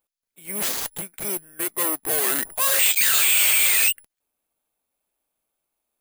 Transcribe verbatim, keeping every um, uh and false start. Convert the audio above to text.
You stinking nigger boy.